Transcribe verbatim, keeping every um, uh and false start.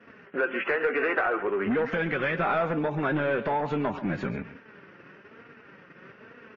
Sie stellen ja Geräte auf, oder wie? Wir stellen Geräte auf und machen eine Tages- und Nachtmessung.